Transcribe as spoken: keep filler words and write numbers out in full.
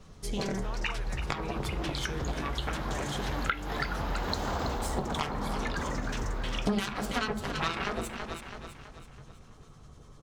here. I want to make sure that now it's time to